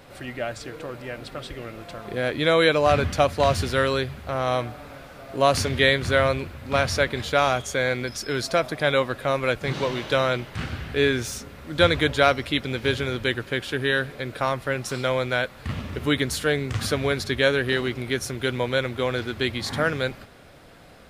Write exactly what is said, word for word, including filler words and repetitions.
for you guys here toward the end, especially going into the tournament? Yeah, you know, we had a lot of tough losses early. Um, lost some games there on last-second shots, and it's, it was tough to kind of overcome, but I think what we've done is we've done a good job of keeping the vision of the bigger picture here in conference and knowing that if we can string some wins together here, we can get some good momentum going into the Big East tournament.